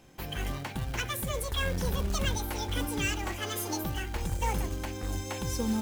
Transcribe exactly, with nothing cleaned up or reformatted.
私の時間を削ってまでする価値のあるお話ですか？どうぞ。その